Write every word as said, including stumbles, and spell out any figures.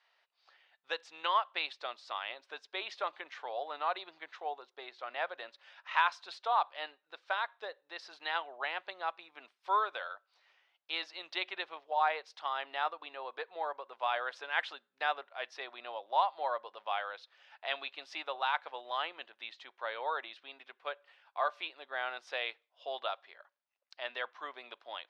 that's not based on science, that's based on control, and not even control that's based on evidence, has to stop. And the fact that this is now ramping up even further is indicative of why it's time, now that we know a bit more about the virus, and actually now that I'd say we know a lot more about the virus, and we can see the lack of alignment of these two priorities, we need to put our feet in the ground and say, hold up here. And they're proving the point.